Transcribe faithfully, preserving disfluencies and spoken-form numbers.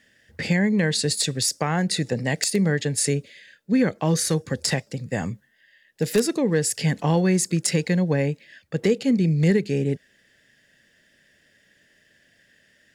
Preparing nurses to respond to the next emergency, we are also protecting them. The physical risks can't always be taken away, but they can be mitigated